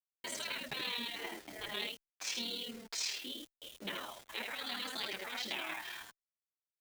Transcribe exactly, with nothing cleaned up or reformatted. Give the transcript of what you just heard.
This would have been the nineteen T. No, it really was like Depression era.